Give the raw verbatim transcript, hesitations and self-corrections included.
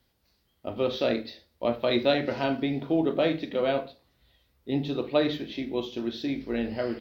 And verse eight, by faith Abraham, being called, obeyed to go out into the place which he was to receive for an inheritance,